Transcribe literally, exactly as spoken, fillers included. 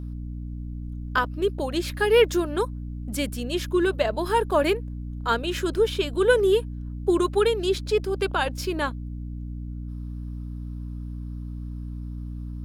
আপনি পরিষ্কারের জন্য যে জিনিসগুলো ব্যবহার করেন আমি শুধু সেগুলো নিয়ে পুরোপুরি নিশ্চিত হতে পারছি না।